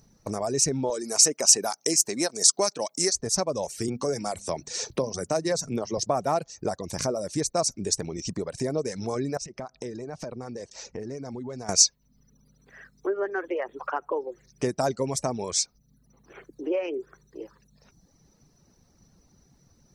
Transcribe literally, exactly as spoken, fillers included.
Carnavales en Molina Seca será este viernes cuatro y este sábado cinco de marzo. Todos los detalles nos los va a dar la concejala de fiestas de este municipio berciano de Molina Seca, Elena Fernández. Elena, muy buenas. Muy buenos días, Jacobo. ¿Qué tal? ¿Cómo estamos? Bien, bien.